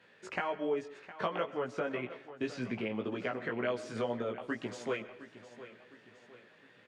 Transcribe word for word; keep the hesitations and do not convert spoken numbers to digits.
Cowboys coming up on Sunday. This is the game of the week. I don't care what else is on the freaking slate.